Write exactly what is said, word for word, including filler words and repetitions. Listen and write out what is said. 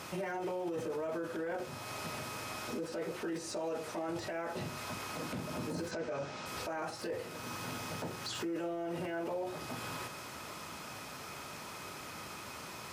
handle with a rubber grip. It looks like a pretty solid contact. This looks like a plastic screwed on handle.